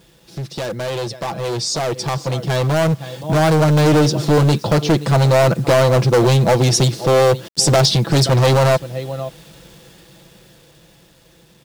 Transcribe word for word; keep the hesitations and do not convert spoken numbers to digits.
fifty-eight metres, but he was so tough when he came on. ninety-one metres for Nick Kotrick coming on, going onto the wing, obviously for Sebastian Kris when he went off.